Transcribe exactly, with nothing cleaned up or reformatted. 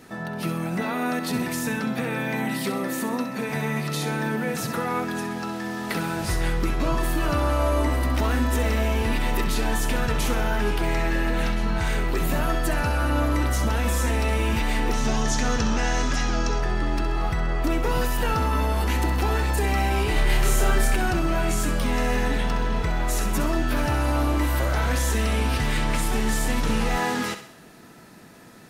Your logic's impaired, your full picture is cropped. Cause we both know one day they're just gonna try again. Without doubt, might say it's all's gonna mend. We both know that one day the sun's gonna rise again. So don't pout for our sake, cause this ain't the end.